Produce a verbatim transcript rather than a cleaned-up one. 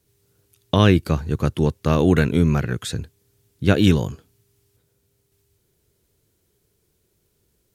Aika, joka tuottaa uuden ymmärryksen ja ilon.